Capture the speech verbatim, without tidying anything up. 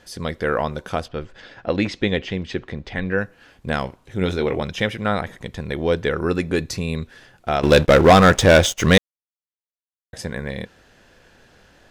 seem like they're on the cusp of at least being a championship contender. Now, who knows if they would have won the championship or not? I could contend they would. They're a really good team, uh, led by Ron Artest, Jermaine Jackson, and they